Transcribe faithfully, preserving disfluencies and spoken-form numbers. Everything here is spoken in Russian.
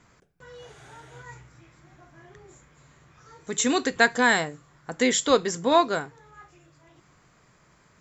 почему ты такая а ты что без бога